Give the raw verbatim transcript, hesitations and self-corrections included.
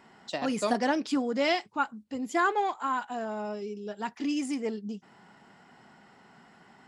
Certo. Poi Instagram chiude, qua, pensiamo alla uh, crisi del, di